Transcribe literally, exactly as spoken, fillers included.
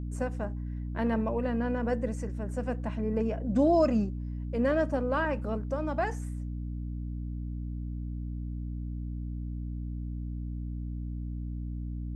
الفلسفة، انا لما اقول ان انا بدرس الفلسفة التحليلية دوري ان انا اطلعك غلطانة بس؟